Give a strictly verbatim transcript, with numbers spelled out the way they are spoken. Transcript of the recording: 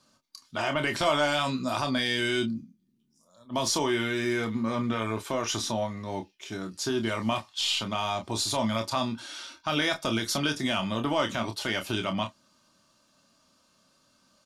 Nej, men det är klart, han, han är ju, man såg ju under försäsong och tidigare matcherna på säsongen att han, han letade liksom lite grann, och det var ju kanske tre, fyra matcher